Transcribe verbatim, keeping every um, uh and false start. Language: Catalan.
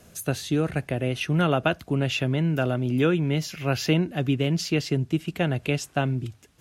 L'estació requereix un elevat coneixement de la millor i més recent evidència científica en aquest àmbit.